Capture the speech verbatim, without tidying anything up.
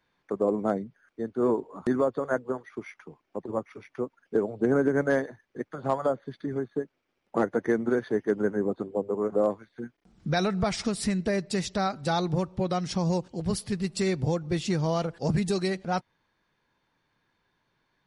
তো দল নাই, কিন্তু নির্বাচন একদম সুষ্ঠু, শতভাগ সুষ্ঠু। এবং যেখানে যেখানে একটু ঝামেলার সৃষ্টি হয়েছে কয়েকটা কেন্দ্রে, সেই কেন্দ্রে নির্বাচন বন্ধ করে দেওয়া হয়েছে। ব্যালট বাক্স ছিনতাইয়ের চেষ্টা, জাল ভোট প্রদান সহ উপস্থিতির চেয়ে ভোট বেশি হওয়ার অভিযোগে